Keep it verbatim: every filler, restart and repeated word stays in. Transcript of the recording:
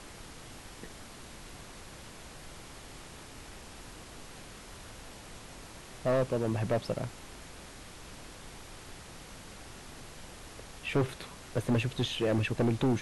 اه طبعا بحبها بصراحة. شفته بس ما شفتش، ما شو كملتوش.